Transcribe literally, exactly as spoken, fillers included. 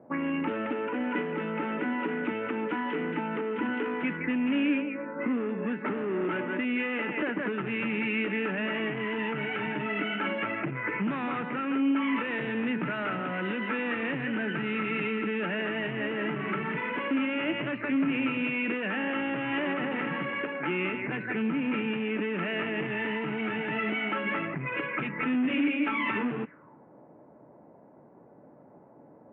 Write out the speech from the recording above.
कितनी खूबसूरत ये तस्वीर है, मौसम बेमिसाल बेनज़ीर है। ये कश्मीर है, ये कश्मीर है। कितनी